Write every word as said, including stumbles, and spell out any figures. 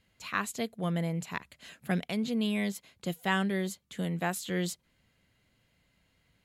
fantastic women in tech, from engineers to founders to investors.